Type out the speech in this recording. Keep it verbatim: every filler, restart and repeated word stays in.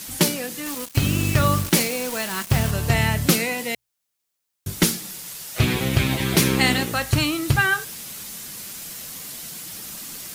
Say, do it be okay when I have a bad headache? And if I change my